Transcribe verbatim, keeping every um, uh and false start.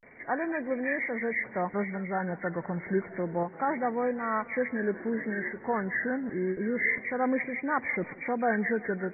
Ale najważniejsza rzecz to rozwiązanie tego konfliktu, bo każda wojna wcześniej lub później się kończy i już trzeba myśleć naprzód, co będzie, kiedy